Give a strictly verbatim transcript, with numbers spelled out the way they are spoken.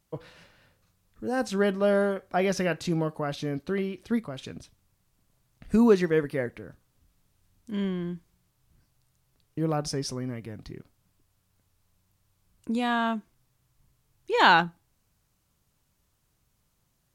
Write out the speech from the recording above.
That's Riddler. I guess I got two more questions. Three three questions. Who was your favorite character? Mm. You're allowed to say Selena again, too. Yeah. Yeah.